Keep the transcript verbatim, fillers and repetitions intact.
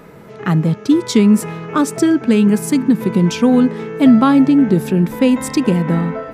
and their teachings are still playing a significant role in binding different faiths together.